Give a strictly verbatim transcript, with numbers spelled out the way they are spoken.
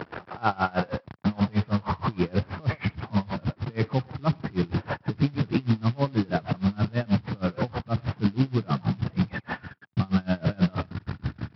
är någonting som sker först på något sätt. Det är kopplat till, det finns ett innehåll i det här. Man är rädd för ofta förlora någonting. Man är rädd att